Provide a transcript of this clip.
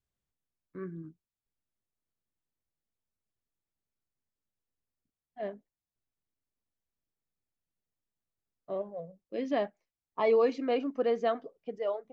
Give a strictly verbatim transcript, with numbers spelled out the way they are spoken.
Uhum. É. Aham. Pois é. Aí hoje mesmo, por exemplo, quer dizer, ontem